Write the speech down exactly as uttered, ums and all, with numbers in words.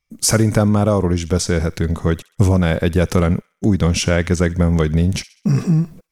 Szerintem már arról is beszélhetünk, hogy van-e egyáltalán újdonság ezekben, vagy nincs. Uh-huh.